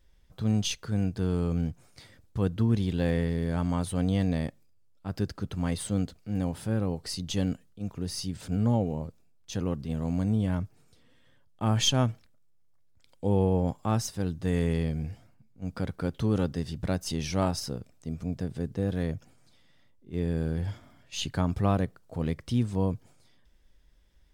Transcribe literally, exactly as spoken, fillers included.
Atunci când pădurile amazoniene, atât cât mai sunt, ne oferă oxigen inclusiv nouă, celor din România, așa o astfel de încărcătură de vibrație joasă din punct de vedere e, și ca amploare colectivă